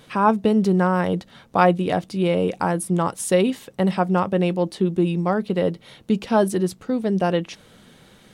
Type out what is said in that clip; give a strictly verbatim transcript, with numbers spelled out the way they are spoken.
have been denied by the F D A as not safe and have not been able to be marketed because it is proven that it